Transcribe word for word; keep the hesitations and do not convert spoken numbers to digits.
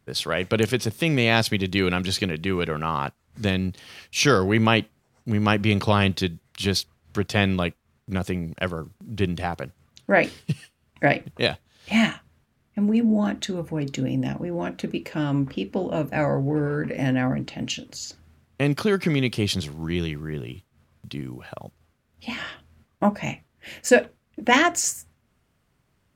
this, right? But if it's a thing they ask me to do and I'm just going to do it or not, then sure, we might we might be inclined to just pretend like nothing ever didn't happen. Right. Right. Yeah. Yeah. And we want to avoid doing that. We want to become people of our word and our intentions. And clear communications really, really do help. Yeah. Okay. So that's